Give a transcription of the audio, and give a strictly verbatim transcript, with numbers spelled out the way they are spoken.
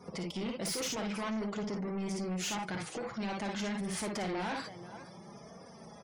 narkotyki. Susz marihuany ukryty był między innymi w szafkach w kuchni, a także w fotelach.